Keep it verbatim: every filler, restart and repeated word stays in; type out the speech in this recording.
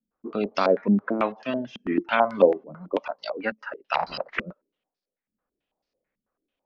去大埔滘樟樹灘路搵個朋友一齊打麻雀